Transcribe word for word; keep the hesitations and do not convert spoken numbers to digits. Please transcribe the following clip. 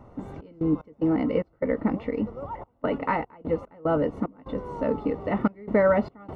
in Disneyland is Critter Country. Like, I, I just, I love it so much. It's so cute. The Hungry Bear restaurant